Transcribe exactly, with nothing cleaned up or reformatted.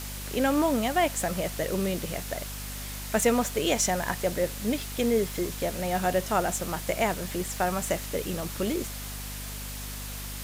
inom många verksamheter och myndigheter. Fast jag måste erkänna att jag blev mycket nyfiken när jag hörde talas om att det även finns farmaceuter inom polis.